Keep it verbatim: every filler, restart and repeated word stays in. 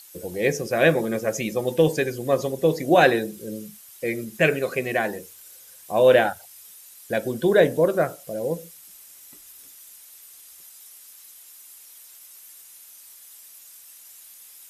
porque eso sabemos que no es así, somos todos seres humanos, somos todos iguales en, en términos generales. Ahora, ¿la cultura importa para vos?